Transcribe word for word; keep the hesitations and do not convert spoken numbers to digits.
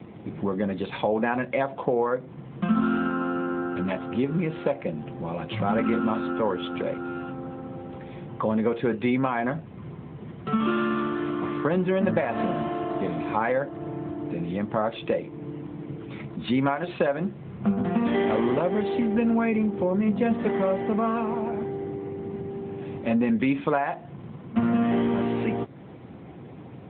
if we're going to just hold down an F chord, and that's give me a second while I try to get my story straight. Going to go to a D minor. My friends are in the bathroom, getting higher than the Empire State. G minor seven. A lover, she's been waiting for me just across the bar. And then B flat.